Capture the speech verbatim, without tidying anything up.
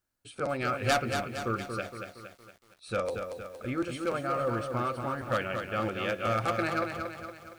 Just filling out, it happens in thirty seconds. So, uh, you were just filling out a response form, you're probably not even done with it yet. Uh, how can I help you?